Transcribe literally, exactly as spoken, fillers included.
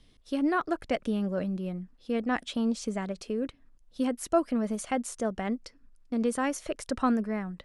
He had not looked at the Anglo-Indian. He had not changed his attitude. He had spoken with his head still bent, and his eyes fixed upon the ground.